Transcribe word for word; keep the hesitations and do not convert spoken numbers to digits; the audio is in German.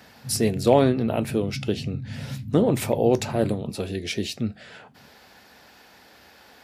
sehen sollen, in Anführungsstrichen, ne, und Verurteilung und solche Geschichten.